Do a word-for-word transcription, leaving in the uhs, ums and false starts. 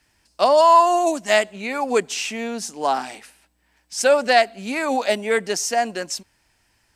Oh, that you would choose life, so that you and your descendants